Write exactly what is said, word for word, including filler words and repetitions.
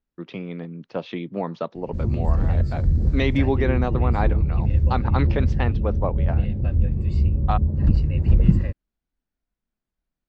routine until she warms up a little bit more. I, I, maybe we'll get another one. I don't know. I'm I'm content with what we have. Uh,